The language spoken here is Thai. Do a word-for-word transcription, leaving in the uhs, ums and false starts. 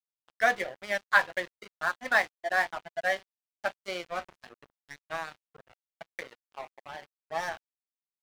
ก็เดี๋ยวไม่งั้นอาจจะเป็นติดมาร์คให้ใหม่ก็ได้ครับมันจะได้ชัดเจนว่าตรงไหนเป็นยังไงบ้างมันเป็นออกไปว่า